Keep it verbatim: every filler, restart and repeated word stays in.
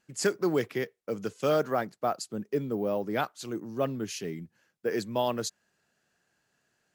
He took the wicket of the third-ranked batsman in the world, the absolute run machine that is Marnus